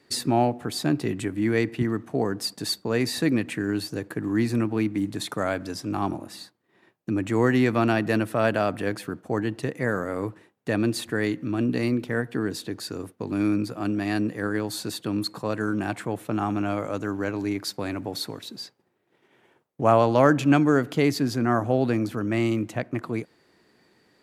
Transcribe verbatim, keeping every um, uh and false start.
small percentage of U A P reports display signatures that could reasonably be described as anomalous. The majority of unidentified objects reported to AARO demonstrate mundane characteristics of balloons, unmanned aerial systems, clutter, natural phenomena, or other readily explainable sources. While a large number of cases in our holdings remain technically